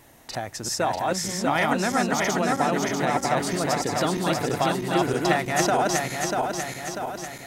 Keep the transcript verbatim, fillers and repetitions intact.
tax itself. Mm-hmm. No, I haven't never understood what the Bible tax itself. It seems like it's done like the Bible, the tax itself.